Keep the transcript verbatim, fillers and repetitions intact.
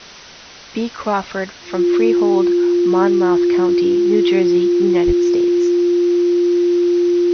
B. Crawford from Freehold, Monmouth County, New Jersey, United States.